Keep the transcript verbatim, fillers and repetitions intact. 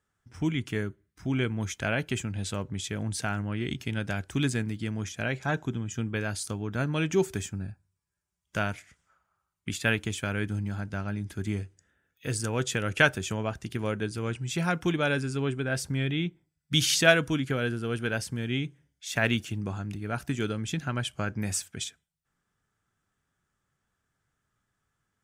پولی که پول مشترکشون حساب میشه، اون سرمایه ای که اینا در طول زندگی مشترک هر کدومشون به دست آوردن مال جفتشونه. در بیشتر کشورهای دنیا حداقل اینطوریه. ازدواج شراکته. شما وقتی که وارد ازدواج میشی هر پولی برای ازدواج به دست میاری، بیشتر پولی که برای ازدواج به دست میاری شریکین با هم دیگه. وقتی جدا میشین همش باید نصف بشه.